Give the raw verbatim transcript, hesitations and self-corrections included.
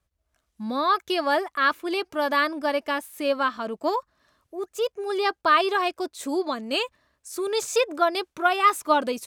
म केवल आफूले प्रदान गरेका सेवाहरूको उचित मूल्य पाइरहेको छु भन्ने सुनिश्चित गर्ने प्रयास गर्दैछु।